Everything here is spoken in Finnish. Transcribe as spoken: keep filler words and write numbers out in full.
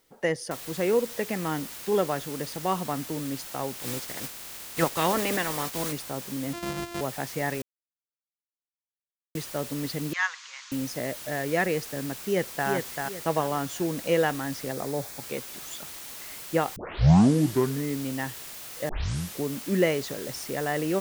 kun sä joudut tekemään tulevaisuudessa vahvan tunnistautumisen, joka on nimenomaan tunnistautuminen U F S-järjestelmän jälkeen, niin se järjestelmä tietää, tietää tavallaan sun elämän siellä lohkoketjussa. Ja pseudonyyminä kun yleisölle siellä. Eli jos